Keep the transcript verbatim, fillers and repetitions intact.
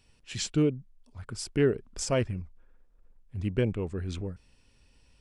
She stood like a spirit beside him, and he bent over his work.